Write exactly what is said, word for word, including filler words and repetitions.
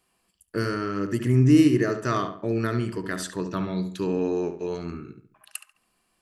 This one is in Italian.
Uhm, dei Green Day in realtà ho un amico che ascolta molto, mhmm